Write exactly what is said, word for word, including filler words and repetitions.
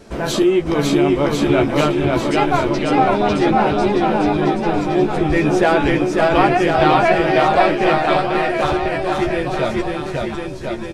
Confidenziale,